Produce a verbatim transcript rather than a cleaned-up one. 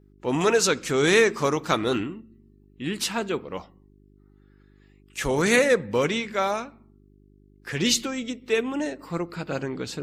본문에서 교회의 거룩함은 일차적으로 교회의 머리가 그리스도이기 때문에 거룩하다는 것을